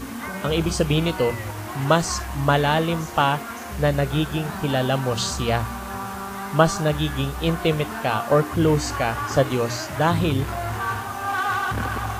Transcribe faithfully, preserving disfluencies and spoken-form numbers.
Ang ibig sabihin nito, mas malalim pa na nagiging kilala mo siya. Mas nagiging intimate ka or close ka sa Diyos dahil